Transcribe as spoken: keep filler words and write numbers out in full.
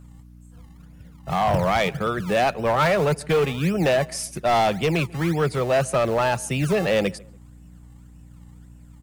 All right, heard that. Ryan, let's go to you next. Uh, give me three words or less on last season and ex-